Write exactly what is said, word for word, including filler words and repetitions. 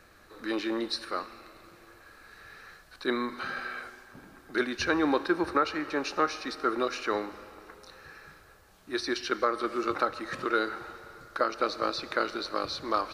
więziennictwa. W tym wyliczeniu motywów naszej wdzięczności z pewnością jest jeszcze bardzo dużo takich, które każda z Was i każdy z Was ma